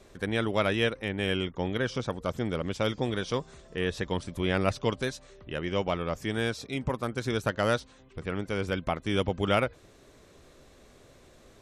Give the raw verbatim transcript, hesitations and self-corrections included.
que tenía lugar ayer en el Congreso, esa votación de la mesa del Congreso, eh, se constituían las Cortes y ha habido valoraciones importantes y destacadas, especialmente desde el Partido Popular,